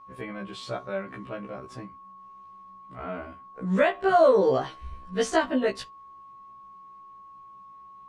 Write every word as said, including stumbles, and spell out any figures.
If England then just sat there and complained about the team. Uh, Red Bull! Verstappen looked